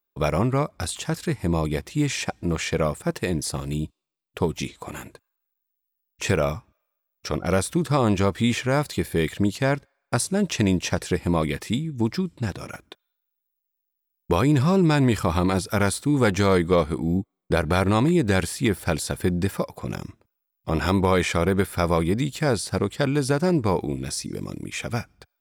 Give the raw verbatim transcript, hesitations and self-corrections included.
و آن را از چتر حمایتی شأن و شرافت انسانی توجیه کنند. چرا؟ چون ارسطو تا آنجا پیش رفت که فکر می کرد اصلاً چنین چتر حمایتی وجود ندارد. با این حال من می خواهم از ارسطو و جایگاه او در برنامه درسی فلسفه دفاع کنم. آن هم با اشاره به فوایدی که از سر و کله زدن با او نصیبمان می شود.